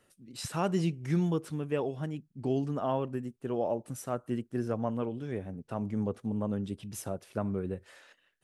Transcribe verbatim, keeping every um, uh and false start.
sadece gün batımı ve o hani golden hour dedikleri, o altın saat dedikleri zamanlar oluyor ya, hani tam gün batımından önceki bir saat falan böyle.